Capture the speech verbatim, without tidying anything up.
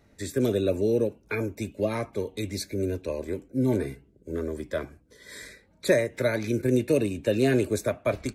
Il sistema del lavoro antiquato e discriminatorio non è una novità. C'è tra gli imprenditori italiani questa particolare